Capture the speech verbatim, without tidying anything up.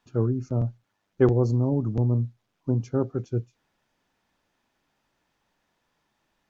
Tarifa, it was an old woman who interpreted.